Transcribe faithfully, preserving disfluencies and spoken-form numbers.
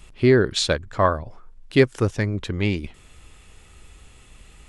"Here," said Carl, "give the thing to me."